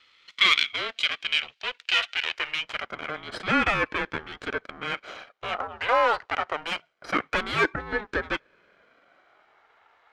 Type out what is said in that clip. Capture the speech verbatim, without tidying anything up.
Quiero tener un podcast, pero también quiero tener un newsletter, pero también quiero tener uh, un blog, pero también... O sea, tenía un montón de